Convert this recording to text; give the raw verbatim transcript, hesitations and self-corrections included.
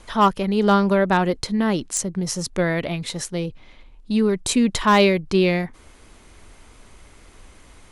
talk any longer about it tonight," said Missus Bird anxiously. "You are too tired, dear."